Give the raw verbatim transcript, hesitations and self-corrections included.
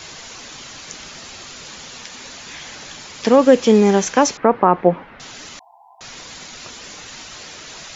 Трогательный рассказ про папу.